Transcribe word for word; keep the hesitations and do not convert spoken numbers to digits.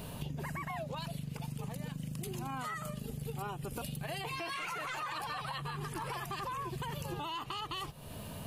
Wah, bahaya. Ah, ah tetap. Eh.